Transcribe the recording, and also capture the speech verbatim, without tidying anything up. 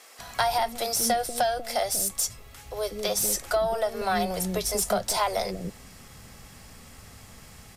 I have been so focused with this goal of mine with Britain's Got Talent